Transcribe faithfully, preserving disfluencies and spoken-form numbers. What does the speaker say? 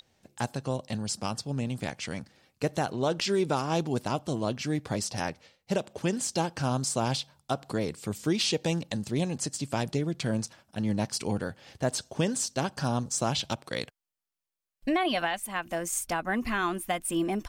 ethical, and responsible manufacturing. Get that luxury vibe without the luxury price tag. Hit up quince.com slash upgrade for free shipping and three sixty-five day returns on your next order. That's quince.com slash upgrade. Many of us have those stubborn pounds that seem impossible